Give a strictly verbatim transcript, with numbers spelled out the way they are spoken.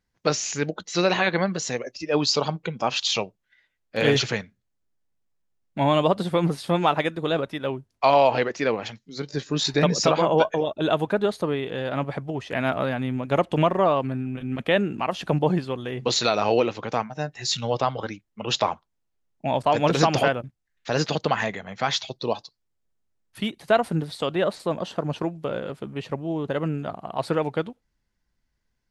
بس ممكن تزود عليه حاجه كمان، بس هيبقى تقيل قوي الصراحه، ممكن ما تعرفش تشربه. آه ايه؟ شوفان. ما هو انا بحط شوفان، بس شوفان مع الحاجات دي كلها يبقى تقيل قوي. اه هيبقى تقيل قوي عشان زبده الفول السوداني طب طب الصراحه هو ب... هو الافوكادو يا اسطى بي... آه، انا ما بحبوش يعني، أنا يعني جربته مره من من مكان ما اعرفش كان بايظ ولا ايه. بص لا لا، هو الافوكاتو عامه تحس ان هو طعمه غريب ملوش طعم. هو طعمه فانت ملوش لازم طعم تحط، فعلا. فلازم تحطه مع حاجه، ما ينفعش تحطه لوحده. في تعرف ان في السعوديه اصلا اشهر مشروب آه، في- بيشربوه تقريبا عصير افوكادو.